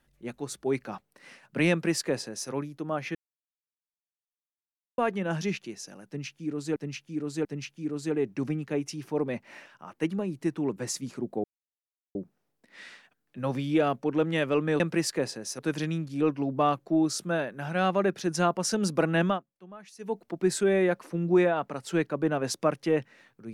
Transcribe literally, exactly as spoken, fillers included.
jako spojka. Brian Priske se s rolí Tomáše Každopádně na hřišti se letenští rozjeli, tenští rozjeli, tenští rozjeli do vynikající formy a teď mají titul ve svých rukou. Nový a podle mě velmi Priske se s otevřený díl Dloubáku jsme nahrávali před zápasem s Brnem a Tomáš Sivok popisuje, jak funguje a pracuje kabina ve Spartě.